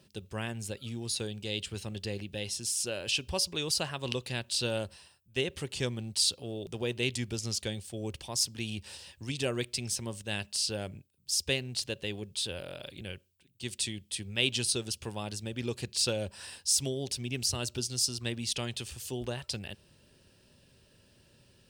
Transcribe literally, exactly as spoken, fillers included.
the brands that you also engage with on a daily basis uh, should possibly also have a look at uh, their procurement or the way they do business going forward, possibly redirecting some of that um, spend that they would, uh, you know, give to to major service providers. Maybe look at uh, small to medium-sized businesses, maybe starting to fulfill that and. and